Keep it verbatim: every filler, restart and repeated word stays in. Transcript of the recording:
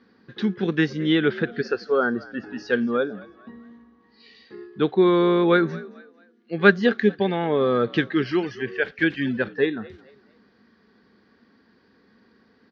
Tout pour désigner le fait que ça soit un let's play spécial Noël. Donc euh, ouais, on va dire que pendant euh, quelques jours je vais faire que du Undertale.